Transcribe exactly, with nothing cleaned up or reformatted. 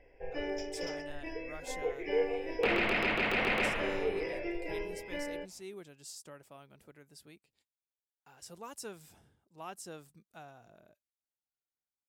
China and Russia and the N S A and the Canadian Space Agency, which I just started following on Twitter this week. Uh, so lots of lots of uh,